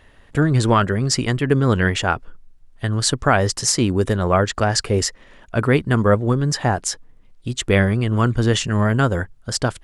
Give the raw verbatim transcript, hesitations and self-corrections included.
During his wanderings he entered a millinery shop, and was surprised to see within a large glass case a great number of women's hats, each bearing in one position or another a stuffed